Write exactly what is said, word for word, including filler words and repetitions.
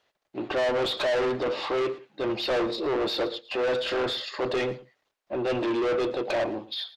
The drivers carried the freight themselves over such treacherous footing and then reloaded the camels.